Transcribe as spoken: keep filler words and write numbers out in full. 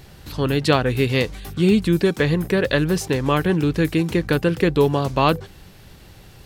होने जा रहे हैं। यही जूते पहनकर एल्विस ने मार्टिन लूथर किंग के कत्ल के दो माह बाद